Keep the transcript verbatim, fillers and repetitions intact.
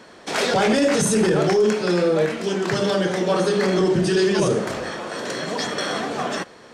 Пометьте себе, будет, э, под вами колбарзык на группе телевизора.